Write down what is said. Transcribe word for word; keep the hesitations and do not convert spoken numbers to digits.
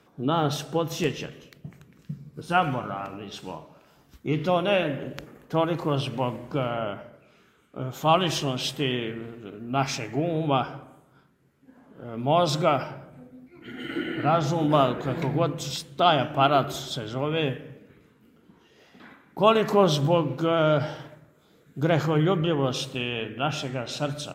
nas podsjećati. Zaboravili smo. I to ne toliko zbog uh, faličnosti našeg uma, mozga, razuma, kako god taj aparat se zove, koliko zbog uh, greholjubljivosti našega srca.